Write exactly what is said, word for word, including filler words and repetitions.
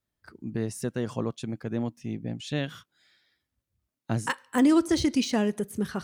בסט היכולות שמקדם אותי בהמשך. אז... אני רוצה שתשאל את עצמך